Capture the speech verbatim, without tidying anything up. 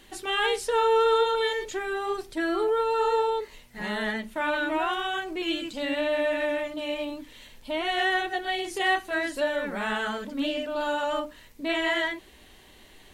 my soul in truth to roam, and from wrong be turning. Heavenly zephyrs around me blow, bend